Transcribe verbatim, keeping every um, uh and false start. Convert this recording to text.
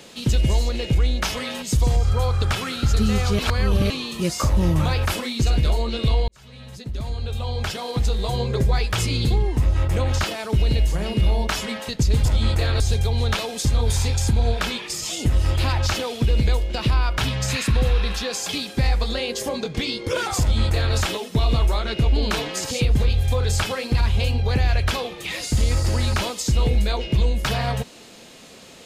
Growing the green trees, fall brought the breeze, and now we're leaves. Might freeze, I don the long sleeves and don the long johns along the white tee. No shadow when the groundhog sleep, the tipsy down us are going low, snow six more weeks. Hot shoulder melt the high peaks, it's more than just steep avalanche from the beat. Ski down a slope while I write a couple notes. Can't wait for the spring, I hang without a coat. Give three months, snow melt, bloom flower.